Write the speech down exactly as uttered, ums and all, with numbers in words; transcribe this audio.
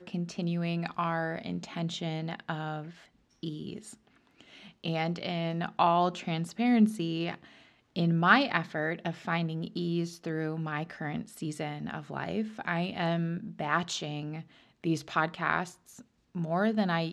continuing our intention of ease. And in all transparency, in my effort of finding ease through my current season of life, I am batching these podcasts more than I